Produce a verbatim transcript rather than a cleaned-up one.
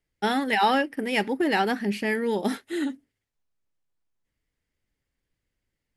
嗯，聊可能也不会聊得很深入。